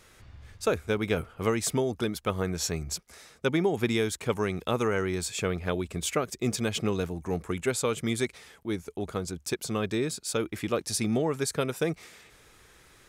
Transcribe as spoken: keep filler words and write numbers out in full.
So there we go, a very small glimpse behind the scenes. There'll be more videos covering other areas showing how we construct international level Grand Prix dressage music with all kinds of tips and ideas. So if you'd like to see more of this kind of thing,